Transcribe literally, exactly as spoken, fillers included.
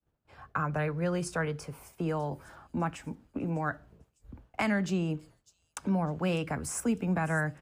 um, that I really started to feel much more energy, more awake. I was sleeping better.